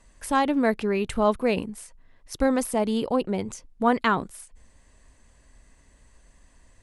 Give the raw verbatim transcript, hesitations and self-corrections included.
Oxide of mercury, twelve grains. Spermaceti ointment, one ounce.